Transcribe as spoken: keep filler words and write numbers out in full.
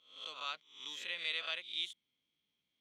ਤੋਂ ਬਾਅਦ ਦੂਸਰੇ ਮੇਰੇ ਬਾਰੇ ਕੀ